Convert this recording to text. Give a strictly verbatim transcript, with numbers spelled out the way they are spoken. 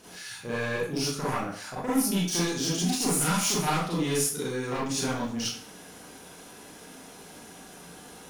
e, użytkowane. A powiedz mi, czy rzeczywiście zawsze warto jest e, robić remont mieszkania?